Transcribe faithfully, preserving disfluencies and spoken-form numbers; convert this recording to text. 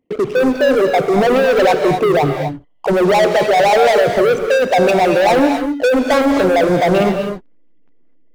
Deficiente del patrimonio de la cultura. Como ya he trasladado a los celeste y también al real, cuentan con el ayuntamiento.